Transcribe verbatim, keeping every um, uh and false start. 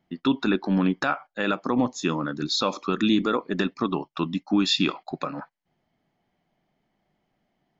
di tutte le comunità è la promozione del software libero e del prodotto di cui si occupano.